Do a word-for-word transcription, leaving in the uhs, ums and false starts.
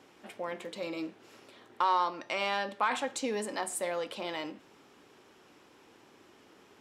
much more entertaining. Um, and Bioshock two isn't necessarily canon.